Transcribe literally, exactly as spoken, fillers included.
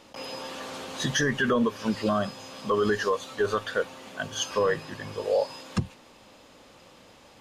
Situated on the front line, the village was deserted and destroyed during the war.